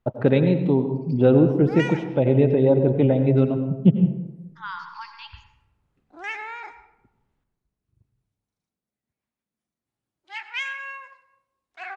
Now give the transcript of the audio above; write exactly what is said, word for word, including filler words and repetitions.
बात करेंगे तो जरूर फिर से कुछ पहेलियां तैयार करके लाएंगे दोनों। हाँ और नेक्स्ट।